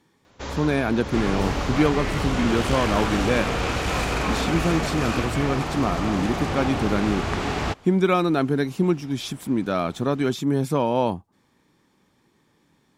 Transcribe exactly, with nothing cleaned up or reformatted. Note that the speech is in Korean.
손에 안 잡히네요. 급여가 계속 밀려서 나오길래 심상치 않다고 생각했지만 이렇게까지 되다니 힘들어하는 남편에게 힘을 주고 싶습니다. 저라도 열심히 해서